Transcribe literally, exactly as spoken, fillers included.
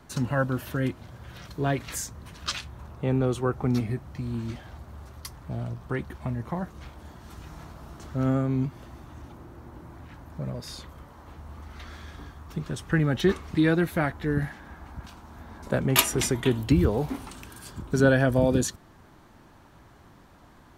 some Harbor Freight lights, and those work when you hit the uh, brake on your car. Um, what else? I think that's pretty much it. The other factor that makes this a good deal is that I have all this